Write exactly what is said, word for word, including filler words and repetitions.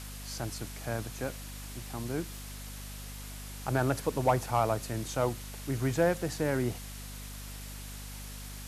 sense of curvature you can do. And then let's put the white highlight in. So we've reserved this area